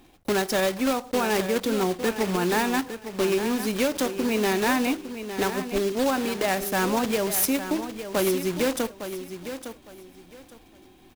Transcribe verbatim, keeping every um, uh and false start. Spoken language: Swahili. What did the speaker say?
Kunatarajiwa kuwa na joto na upepo mwanana kwenye nyuzi joto kumi na nane na kupungua mida ya saa moja usiku kwa nyuzi joto